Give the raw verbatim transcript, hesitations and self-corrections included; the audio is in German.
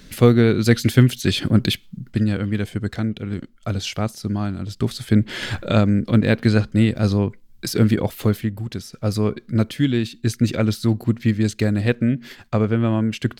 Folge sechsundfünfzig und ich bin ja irgendwie dafür bekannt, alles schwarz zu malen, alles doof zu finden. Ähm, und er hat gesagt, nee, also ist irgendwie auch voll viel Gutes. Also natürlich ist nicht alles so gut, wie wir es gerne hätten, aber wenn wir mal ein Stück